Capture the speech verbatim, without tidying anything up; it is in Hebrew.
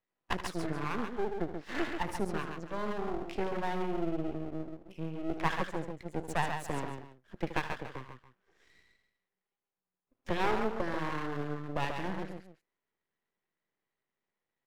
עצומה, עצומה. אז בואו כאילו אולי ניקח את זה כזה צעד צעד, חתיכה חתיכה. טראומה באדם